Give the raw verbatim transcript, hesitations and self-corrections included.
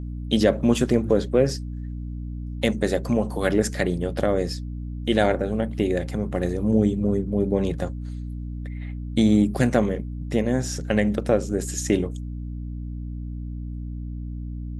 Y ya mucho tiempo después empecé a como a cogerles cariño otra vez. Y la verdad es una actividad que me parece muy, muy, muy bonita. Y cuéntame, ¿tienes anécdotas de este estilo?